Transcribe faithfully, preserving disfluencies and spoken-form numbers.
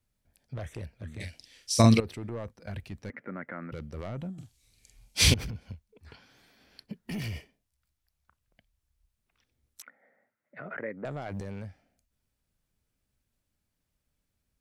Verkligen, verkligen. Sandra, tror du att arkitekterna kan rädda världen? Ja, rädda världen.